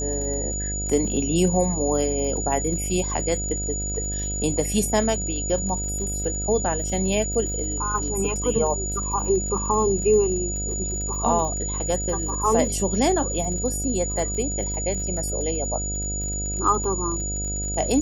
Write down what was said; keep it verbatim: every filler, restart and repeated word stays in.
تنقليهم، وبعدين في حاجات بتت... يعني ده في سمك بيجاب مخصوص في الحوض علشان ياكل عشان ياكل الطحال دي وال مش الطحال اه الحاجات ال... فشغلانه يعني. بصي هي تربيه الحاجات دي مسؤوليه برضه. اه طبعا. فانت